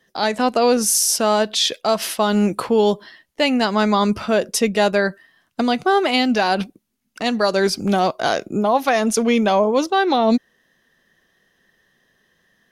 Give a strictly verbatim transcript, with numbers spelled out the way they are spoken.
I thought that was such a fun, cool thing that my mom put together. I'm like, Mom and Dad and brothers, no, uh, no offense, we know it was my mom.